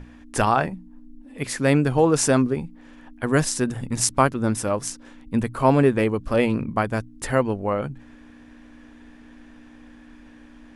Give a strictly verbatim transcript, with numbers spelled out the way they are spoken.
"Die?" exclaimed the whole assembly, arrested in spite of themselves in the comedy they were playing by that terrible word.